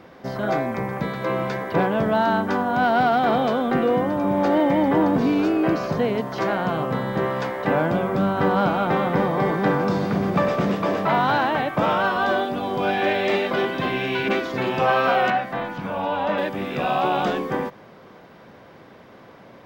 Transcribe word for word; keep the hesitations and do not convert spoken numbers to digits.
Son, turn around. Oh, he said, child, turn around. I found a way that leads to life and joy beyond.